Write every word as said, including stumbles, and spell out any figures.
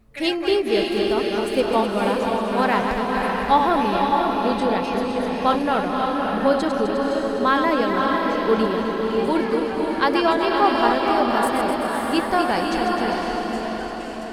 ହିନ୍ଦୀ ବ୍ୟତୀତ ସେ ବଙ୍ଗଳା, ମରାଠୀ, ଅହମିୟା, ଗୁଜୁରାଟୀ, କନ୍ନଡ଼, ଭୋଜପୁରୀ, ମାଲାୟାଲମ, ଓଡ଼ିଆ, ଉର୍ଦ୍ଦୁ ଆଦି ଅନେକ ଭାରତୀୟ ଭାଷାରେ ଗୀତ ଗାଇଛନ୍ତି।